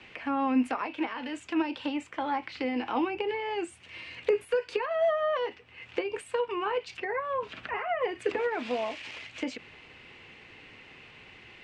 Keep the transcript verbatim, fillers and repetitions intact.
cone so I can add this to my case collection. Oh my goodness, it's so cute. Thanks so much, girl. Ah, it's adorable. Tissue.